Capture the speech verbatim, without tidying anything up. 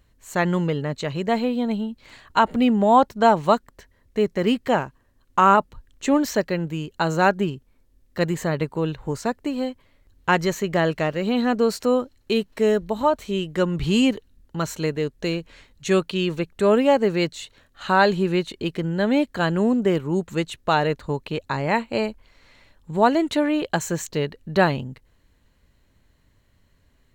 ਸਾਨੂੰ ਮਿਲਣਾ ਚਾਹੀਦਾ ਹੈ ਜਾਂ ਨਹੀਂ, ਆਪਣੀ ਮੌਤ ਦਾ ਵਕਤ ਤੇ ਤਰੀਕਾ ਆਪ ਚੁਣ ਸਕਣ ਦੀ ਆਜ਼ਾਦੀ ਕਦੀ ਸਾਡੇ ਕੋਲ ਹੋ ਸਕਦੀ ਹੈ? ਅੱਜ ਅਸੀਂ ਗੱਲ ਕਰ ਰਹੇ ਹਾਂ ਦੋਸਤੋ ਇੱਕ ਬਹੁਤ ਹੀ ਗੰਭੀਰ ਮਸਲੇ ਦੇ ਉੱਤੇ, ਜੋ ਕਿ ਵਿਕਟੋਰੀਆ ਦੇ ਵਿੱਚ ਹਾਲ ਹੀ ਵਿੱਚ ਇੱਕ ਨਵੇਂ ਕਾਨੂੰਨ ਦੇ ਰੂਪ ਵਿੱਚ ਪਾਰਿਤ ਹੋ ਕੇ ਆਇਆ ਹੈ, ਵੋਲੰਟਰੀ ਅਸਿਸਟਿਡ ਡਾਇੰਗ।